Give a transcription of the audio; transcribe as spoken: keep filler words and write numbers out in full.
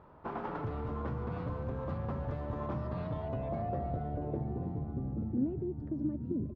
Maybe it's because of my teammates.